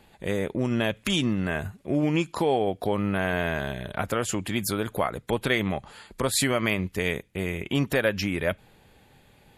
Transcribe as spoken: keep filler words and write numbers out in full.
eh, un PIN unico con, eh, attraverso l'utilizzo del quale potremo prossimamente eh, interagire